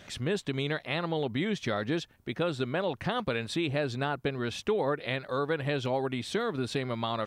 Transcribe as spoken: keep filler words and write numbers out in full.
misdemeanor animal abuse charges because the mental competency has not been restored, and Irvin has already served the same amount of